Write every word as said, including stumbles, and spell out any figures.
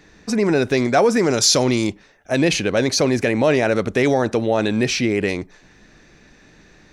wasn't even a thing. That wasn't even a Sony initiative. I think Sony's getting money out of it, but they weren't the one initiating